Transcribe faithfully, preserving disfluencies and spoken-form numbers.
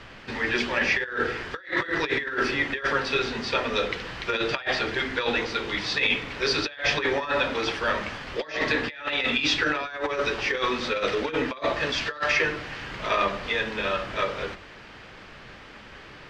And we just want to share very quickly here a few differences in some of the, the types of hoop buildings that we've seen. This is actually one that was from Washington County in eastern Iowa that shows uh, the wooden bunk construction uh, in uh, a, a